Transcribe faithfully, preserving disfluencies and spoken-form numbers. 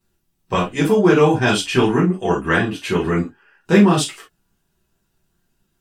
But if a widow has children or grandchildren, they must